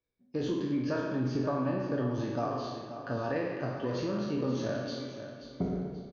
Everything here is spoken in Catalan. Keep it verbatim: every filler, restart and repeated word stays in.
És utilitzat principalment per musicals, cabaret, actuacions i concerts.